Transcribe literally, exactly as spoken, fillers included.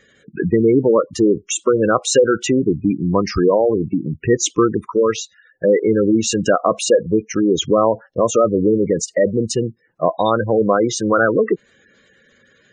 been able to spring an upset or two. They've beaten Montreal, they've beaten Pittsburgh, of course, uh, in a recent uh, upset victory as well. They also have a win against Edmonton uh, on home ice. And when I look at